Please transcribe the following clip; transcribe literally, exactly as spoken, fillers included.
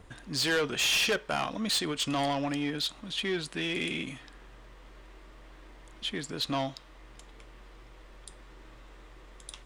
zero the ship out. Let me see which null I want to use. Let's use the let's use this null.